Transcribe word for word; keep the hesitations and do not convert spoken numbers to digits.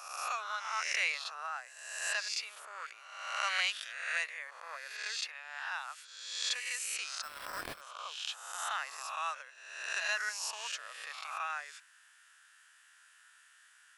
So one hot day in July, seventeen forty, a lanky, red-haired boy of thirteen and a half took his seat on the Portsmouth coach beside his father, the veteran soldier of fifty-five.